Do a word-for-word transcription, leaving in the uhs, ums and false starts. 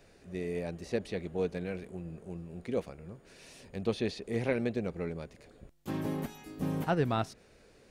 de antisepsia que puede tener un, un, un quirófano, ¿no? Entonces es realmente una problemática. Además,